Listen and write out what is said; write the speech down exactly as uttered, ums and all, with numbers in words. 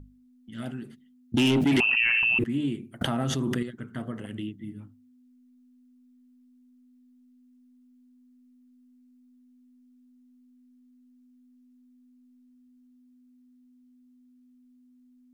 यार डीएपी भी अठारह सौ रुपए का कट्टा पड़ रहा है डीएपी का।